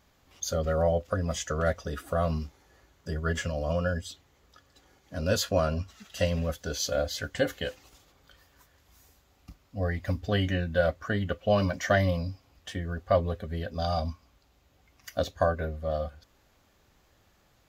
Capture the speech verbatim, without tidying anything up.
So they're all pretty much directly from the original owners. And this one came with this uh, certificate where he completed uh, pre-deployment training to Republic of Vietnam as part of uh,